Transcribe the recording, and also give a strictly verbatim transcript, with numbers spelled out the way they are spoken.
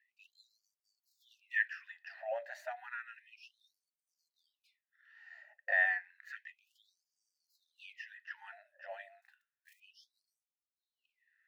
naturally drawn to someone on an emotional level. And some people naturally join, joined emotionally.